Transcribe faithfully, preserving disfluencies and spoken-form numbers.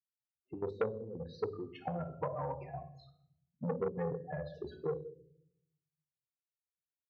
He was suffering a sickly child by all accounts. Nobody made it past his foot.